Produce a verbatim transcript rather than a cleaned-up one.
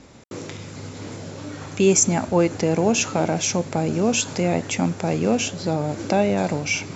песня ой ты рожь хорошо поешь ты о чем поешь золотая рожь